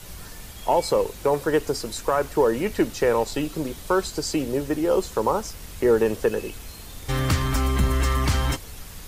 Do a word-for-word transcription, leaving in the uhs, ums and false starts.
Also, don't forget to subscribe to our YouTube channel so you can be first to see new videos from us here at Infinity.